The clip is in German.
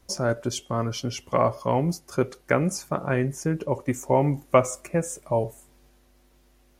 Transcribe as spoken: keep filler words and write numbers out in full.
Außerhalb des spanischen Sprachraums tritt ganz vereinzelt auch die Form Vázquez auf.